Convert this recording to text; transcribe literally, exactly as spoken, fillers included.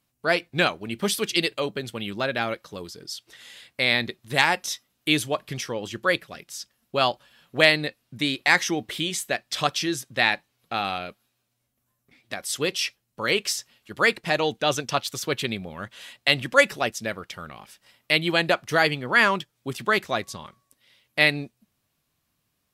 right? No, when you push the switch in, it opens. When you let it out, it closes. And that is what controls your brake lights. Well, when the actual piece that touches that uh, that switch breaks, your brake pedal doesn't touch the switch anymore, and your brake lights never turn off. And you end up driving around with your brake lights on. And